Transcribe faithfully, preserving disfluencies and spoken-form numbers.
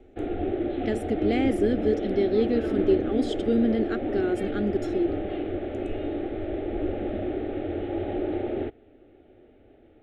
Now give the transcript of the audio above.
Das Gebläse wird in der Regel von den ausströmenden Abgasen angetrieben.